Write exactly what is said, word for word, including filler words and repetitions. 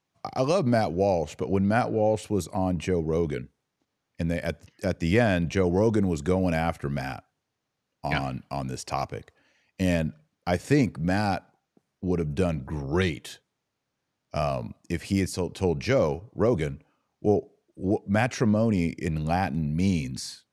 I love Matt Walsh, but when Matt Walsh was on Joe Rogan, and they at at the end, Joe Rogan was going after Matt on yeah. on this topic, and I think Matt would have done great um, if he had told, told Joe Rogan, well, what matrimony in Latin means